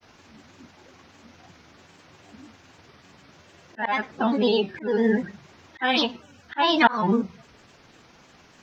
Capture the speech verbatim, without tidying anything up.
และตรงนี้คือให้ให้น้อง